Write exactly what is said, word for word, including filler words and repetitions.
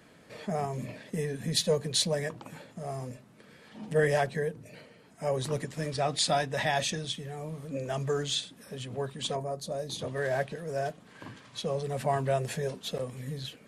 Um, he, he still can sling it. Um, very accurate. I always look at things outside the hashes, you know, numbers as you work yourself outside. Still very accurate with that. Still has enough arm down the field. So he's